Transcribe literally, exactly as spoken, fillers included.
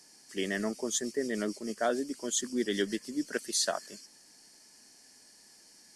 discipline, non consentendo in alcuni casi di conseguire gli obiettivi prefissati.